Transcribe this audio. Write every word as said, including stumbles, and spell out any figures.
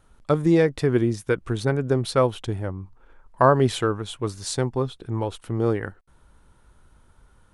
Of the activities that presented themselves to him, army service was the simplest and most familiar.